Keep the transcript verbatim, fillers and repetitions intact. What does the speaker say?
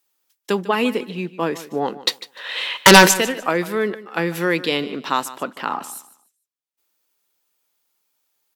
the way that you both want. And I've said it over and over again in past podcasts.